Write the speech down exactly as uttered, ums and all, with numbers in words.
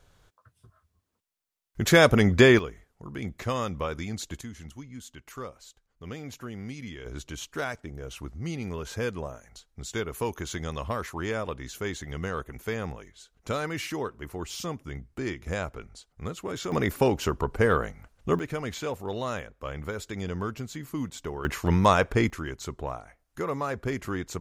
It's happening daily. We're being conned by the institutions we used to trust. The mainstream media is distracting us with meaningless headlines instead of focusing on the harsh realities facing American families. Time is short before something big happens, and that's why so many folks are preparing. They're becoming self-reliant by investing in emergency food storage from My Patriot Supply. Go to my patriot supply